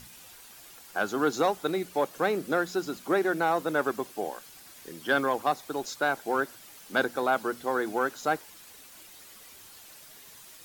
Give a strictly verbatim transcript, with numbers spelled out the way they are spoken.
As a result, the need for trained nurses is greater now than ever before. In general hospital staff work, medical laboratory work, psych...